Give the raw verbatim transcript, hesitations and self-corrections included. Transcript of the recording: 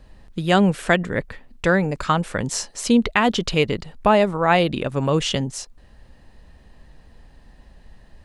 The young Frederick, during the conference, seemed agitated by a variety of emotions.